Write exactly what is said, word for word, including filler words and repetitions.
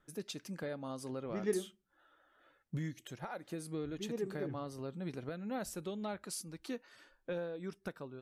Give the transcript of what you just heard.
Bizde Çetinkaya mağazaları vardır. Bilirim. Büyüktür. Herkes böyle bilirim, Çetinkaya bilirim. mağazalarını bilir. Ben üniversitede onun arkasındaki e, yurtta kalıyordum.